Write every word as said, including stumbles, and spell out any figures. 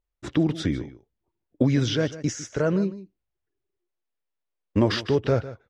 В Турцию? Уезжать из страны? Но что-то